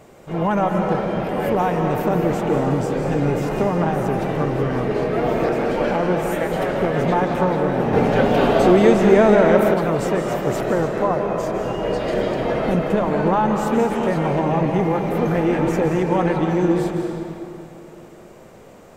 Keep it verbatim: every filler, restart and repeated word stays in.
We want them to fly in the thunderstorms in the storm hazards program. I was, that was my program. So we use the other F one oh six for spare parts. Until Ron Smith came along, he worked for me and said he wanted to use